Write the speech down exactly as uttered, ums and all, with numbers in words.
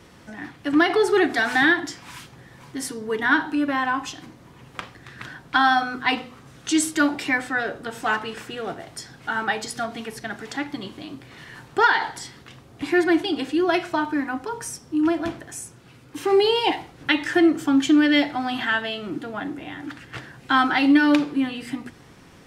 If Michaels would have done that, this would not be a bad option. Um, I just don't care for the floppy feel of it. Um, I just don't think it's going to protect anything. But here's my thing. If you like floppier notebooks, you might like this. For me, I couldn't function with it only having the one band. Um, I know, you know, you can